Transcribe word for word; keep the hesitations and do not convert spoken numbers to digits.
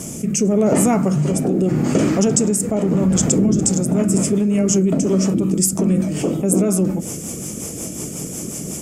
Відчувала запах просто диму. А вже через пару, ну, ще, може через двадцять хвилин я вже відчула, що то трісконить. Я зразу